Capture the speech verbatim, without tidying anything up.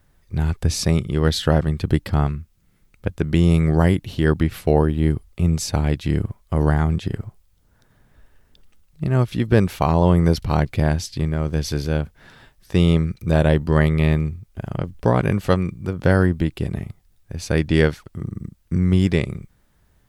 not the saint you are striving to become, but the being right here before you, inside you, around you. You know, if you've been following this podcast, you know this is a theme that I bring in, uh, I've brought in from the very beginning. This idea of meeting